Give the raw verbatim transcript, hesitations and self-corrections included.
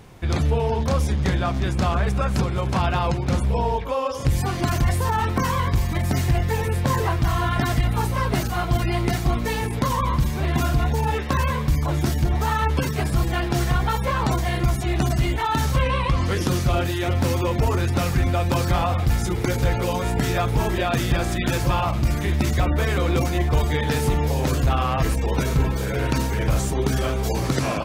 Los pocos y que la fiesta está solo para unos pocos. Por la resaca, el secreto está la cara de pasta de favor y el de contexto. Pero no culpen con sus juguetes que son de alguna mafia o de los Illuminati. Ellos darían todo por estar brindando acá. Sufren de conspirafobia y así les va. Critican pero lo único que les importa es poder romper el pedazo de la torta.